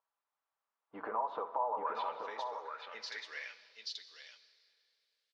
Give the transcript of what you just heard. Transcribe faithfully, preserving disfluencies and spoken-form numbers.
You can also follow us on Facebook, Instagram, Instagram.